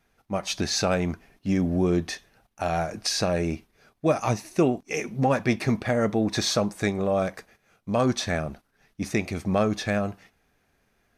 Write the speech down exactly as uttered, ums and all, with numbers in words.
much the same you would uh, say, well, I thought it might be comparable to something like Motown. You think of Motown,